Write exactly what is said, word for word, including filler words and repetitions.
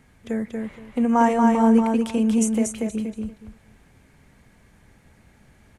and Mayal Malik became his deputy.